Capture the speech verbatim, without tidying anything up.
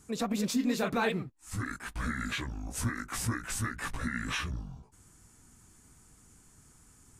Ich hab mich entschieden, ich halt bleiben. Fick Pischen, fick, fick, fick Pischen.